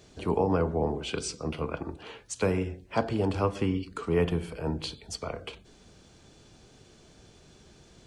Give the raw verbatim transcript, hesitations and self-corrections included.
you all my warm wishes until then. Stay happy and healthy, creative and inspired.